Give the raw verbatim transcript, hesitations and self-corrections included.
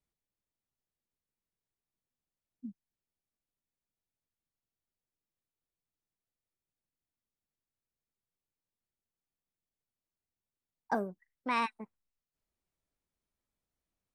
Ừ, mà